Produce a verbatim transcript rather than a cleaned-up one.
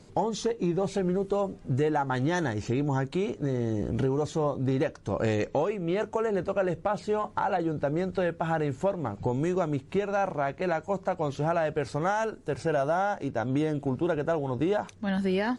once y doce minutos de la mañana y seguimos aquí en eh, riguroso directo. Eh, hoy miércoles le toca el espacio al Ayuntamiento de Pájara Informa. Conmigo a mi izquierda Raquel Acosta, concejala de personal, tercera edad y también cultura. ¿Qué tal? Buenos días. Buenos días.